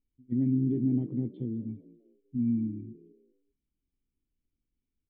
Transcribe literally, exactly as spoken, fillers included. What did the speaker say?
人間が人間でなくなっちゃうような。うん。